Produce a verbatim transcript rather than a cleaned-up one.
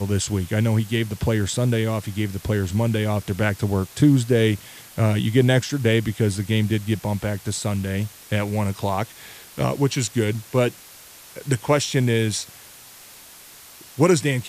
this week. I know he gave the players Sunday off. He gave the players Monday off. They're back to work Tuesday. Uh, you get an extra day because the game did get bumped back to Sunday at one o'clock, uh, which is good. But the question is, what does Dan